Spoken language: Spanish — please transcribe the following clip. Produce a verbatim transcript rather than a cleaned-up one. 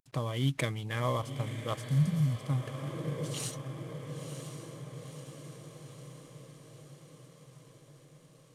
Estaba ahí, caminaba bastante, bastante, bastante.